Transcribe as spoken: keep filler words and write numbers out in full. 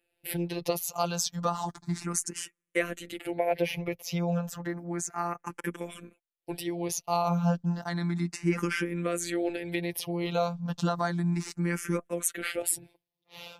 finde das alles überhaupt nicht lustig. Er hat die diplomatischen Beziehungen zu den U S A abgebrochen. Und die U S A halten eine militärische Invasion in Venezuela mittlerweile nicht mehr für ausgeschlossen.